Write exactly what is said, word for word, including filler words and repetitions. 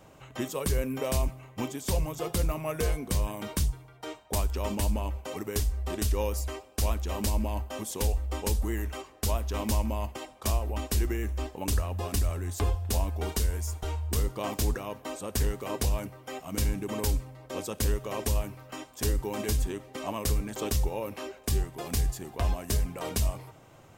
Nitayenda muzisomo zake na malenga. Kwacha mama ulbe ilijos. Kwacha mama uso okwil. Kwacha mama kawa ilibi wangdabandaliso wankokes. Weka kudab sa take a ban. Amende mno sa take a ban. Take on the tick, I'm out on the such gone. Take on the tick, I'm a yenda now.